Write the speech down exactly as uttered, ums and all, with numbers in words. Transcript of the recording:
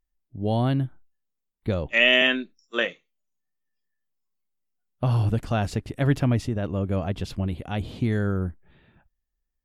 one, go. And play. Oh, the classic. Every time I see that logo, I just want to, I hear